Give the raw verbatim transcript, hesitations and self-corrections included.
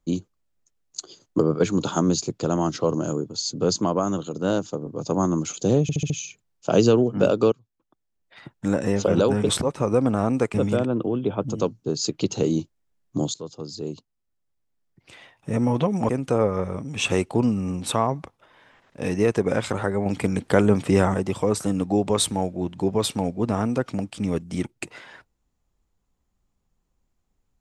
إيه، ما ببقاش متحمس للكلام عن شرم قوي، بس بسمع بقى عن الغردقة، فببقى طبعا أنا ما شفتهاش، فعايز أروح بقى مم. أجرب. لا، هي فلو الغردقة كده مواصلاتها ده من عندك النيل. فعلا قول لي حتى، مم. طب سكتها إيه، مواصلاتها إزاي؟ هي موضوع م- انت مش هيكون صعب. آه، دي هتبقى اخر حاجة ممكن نتكلم فيها عادي خالص، لان جو باص موجود جو باص موجود عندك ممكن يوديك